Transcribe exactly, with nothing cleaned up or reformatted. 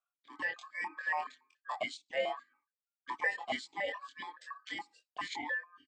Is